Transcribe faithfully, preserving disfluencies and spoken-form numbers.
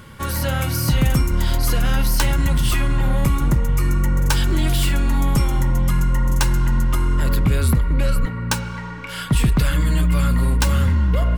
Совсем, совсем ни к чему, ни к чему. Это бездна, бездна. Читай меня по губам.